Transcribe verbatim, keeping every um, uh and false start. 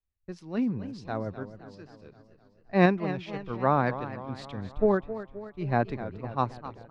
His lameness, however, persisted, and when the ship arrived in an eastern port, he had to go to the hospital.